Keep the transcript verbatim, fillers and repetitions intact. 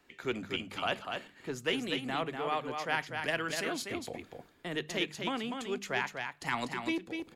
it couldn't, couldn't be cut because they need they now need to go out and attract better salespeople. And it takes money to attract talented people.